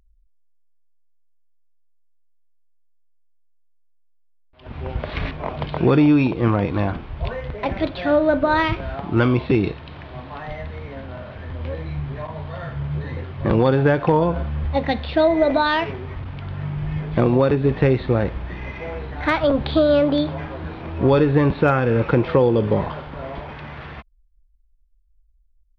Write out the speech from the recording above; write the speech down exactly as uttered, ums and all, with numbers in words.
What are you eating right now? A controller bar. Let me see it. And what is that called? A controller bar. And what does it taste like? Cotton candy. What is inside of a controller bar?